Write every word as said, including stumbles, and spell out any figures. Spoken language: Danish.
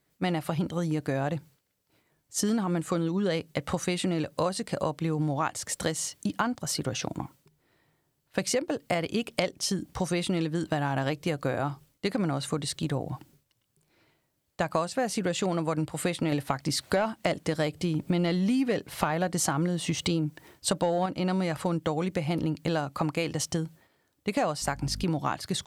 man er forhindret i at gøre det. Siden har man fundet ud af, at professionelle også kan opleve moralsk stress i andre situationer. For eksempel er det ikke altid professionelle ved, hvad der er det rigtige at gøre. Det kan man også få det skidt over. Der kan også være situationer, hvor den professionelle faktisk gør alt det rigtige, men alligevel fejler det samlede system, så borgeren ender med at få en dårlig behandling eller komme galt afsted. Det kan også sagtens give moralske